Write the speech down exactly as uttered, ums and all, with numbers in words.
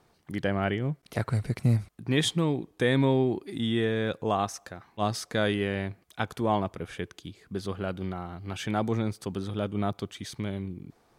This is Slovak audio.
Vítaj, Mário. Ďakujem pekne. Dnešnou témou je láska. Láska je aktuálna pre všetkých, bez ohľadu na naše náboženstvo, bez ohľadu na to, či sme